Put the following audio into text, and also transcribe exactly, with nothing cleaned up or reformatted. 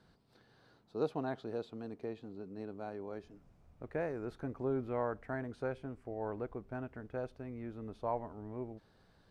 So this one actually has some indications that need evaluation. Okay, this concludes our training session for liquid penetrant testing using the solvent removal.